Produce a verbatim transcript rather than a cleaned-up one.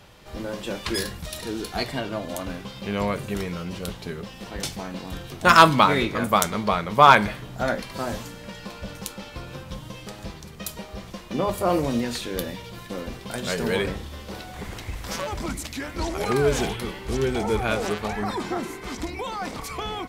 a nunchuck here, because I kind of don't want it. You know what? Give me a nunchuck too. I can find one. Nah, I'm fine. I'm fine. I'm fine. I'm fine. All right, fine. I know I found one yesterday, but I just don't want it. Who is it? Who, who is it that has the fucking...